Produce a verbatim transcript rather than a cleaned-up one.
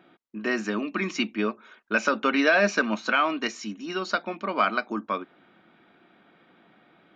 Desde un principio, las autoridades se mostraron decididos a comprobar la culpabilidad.